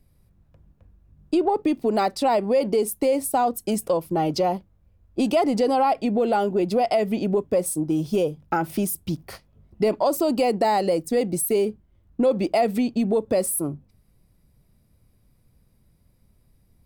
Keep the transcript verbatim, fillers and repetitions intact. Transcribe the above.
Igbo pipo na tribe wey dey stay southeast of Naija. E get the general Igbo language wey every Igbo person dey hear and fit speak. Dem also get dialect wey be say no be every Igbo person